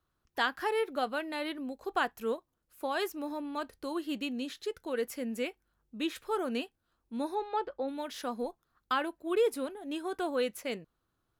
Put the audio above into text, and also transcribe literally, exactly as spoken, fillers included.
তাখারের গভর্নরের মুখপাত্র ফয়েজ মোহম্মদ তৌহিদি নিশ্চিত করেছেন যে বিস্ফোরণে মোহম্মদ ওমর সহ আরও কুড়ি জন নিহত হয়েছেন।